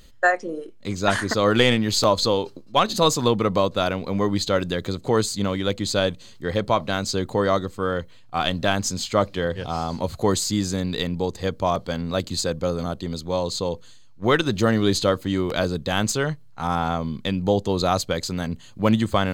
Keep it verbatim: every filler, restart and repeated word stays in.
Exactly. Exactly. So Arlene and yourself. So why don't you tell us a little bit about that and, and where we started there? Because of course, you know, you like you said, you're a hip hop dancer, choreographer, uh, and dance instructor. Yes. Um, of course, seasoned in both hip hop and, like you said, Bella the Not team as well. So where did the journey really start for you as a dancer um, in both those aspects? And then when did you find